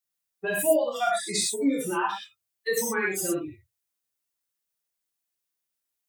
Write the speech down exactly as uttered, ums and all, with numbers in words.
Mijn volgende gast is voor u een vraag en voor mij nog veel meer.